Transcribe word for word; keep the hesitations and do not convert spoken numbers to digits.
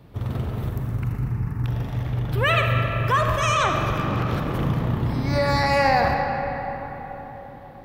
Drift! Go fast! Yeah!